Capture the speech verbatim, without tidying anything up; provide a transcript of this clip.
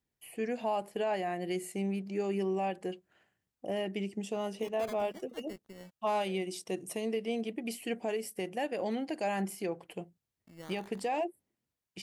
sürü hatıra, yani resim, video, yıllardır e, birikmiş olan şeyler Boşandı vardı. mı peki? Hayır, işte senin dediğin gibi bir sürü para istediler ve onun da garantisi yoktu. Ya Yapacağız.